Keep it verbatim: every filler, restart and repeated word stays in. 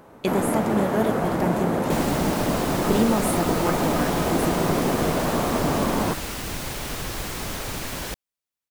Ed è stato un errore per tanti motivi. Primo, stavo molto male fisicamente.